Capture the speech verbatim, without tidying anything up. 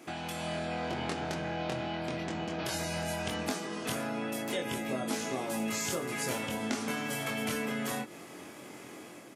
Everybody's wrong sometime.